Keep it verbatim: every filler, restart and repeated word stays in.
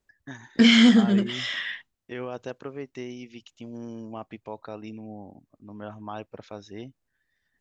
Aí eu até aproveitei e vi que tinha um- uma pipoca ali no, no meu armário para fazer.